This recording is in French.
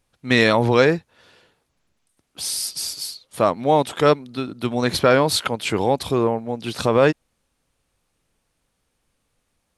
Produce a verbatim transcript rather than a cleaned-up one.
Mais en vrai, c- c- enfin, moi en tout cas, de, de mon expérience, quand tu rentres dans le monde du travail,